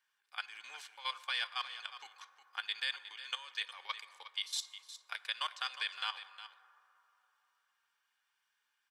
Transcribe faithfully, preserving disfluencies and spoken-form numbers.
and remove all firearm in a book, and then we will know they are working for peace. I cannot thank them now.